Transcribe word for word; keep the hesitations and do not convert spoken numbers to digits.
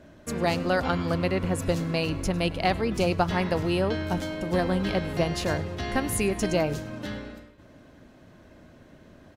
Wrangler Unlimited has been made to make every day behind the wheel a thrilling adventure. Come see it today.